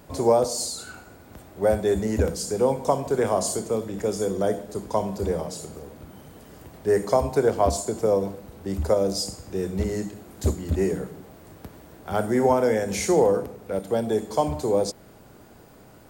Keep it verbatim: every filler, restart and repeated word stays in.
to us when they need us. They don't come to the hospital because they like to come to the hospital. They come to the hospital because they need to be there. And we want to ensure that when they come to us,